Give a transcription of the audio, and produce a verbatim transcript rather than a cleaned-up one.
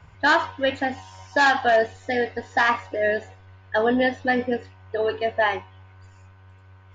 Knightsbridge has suffered severe disasters and witnessed many historic events.